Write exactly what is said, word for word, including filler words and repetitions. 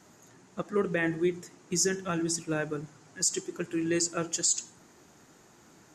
Upload bandwidth isn't always reliable, as typical relays are just